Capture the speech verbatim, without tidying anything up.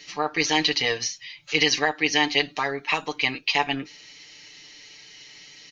of Representatives, it is represented by Republican Kevin